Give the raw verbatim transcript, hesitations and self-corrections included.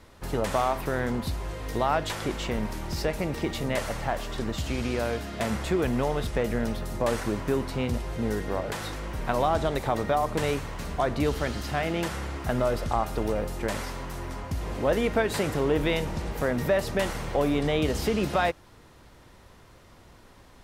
Killer bathrooms, large kitchen, second kitchenette attached to the studio, and two enormous bedrooms, both with built-in mirrored robes. And a large undercover balcony, ideal for entertaining and those after-work drinks. Whether you're purchasing to live in, for investment, or you need a city-based